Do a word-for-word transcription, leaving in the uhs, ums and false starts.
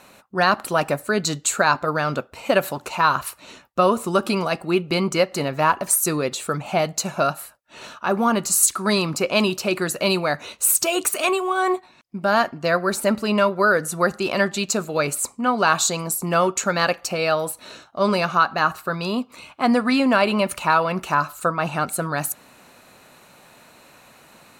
wrapped like a frigid trap around a pitiful calf, both looking like we'd been dipped in a vat of sewage from head to hoof. I wanted to scream to any takers anywhere, "Steaks, anyone?" But there were simply no words worth the energy to voice, no lashings, no traumatic tales, only a hot bath for me, and the reuniting of cow and calf for my handsome rescue.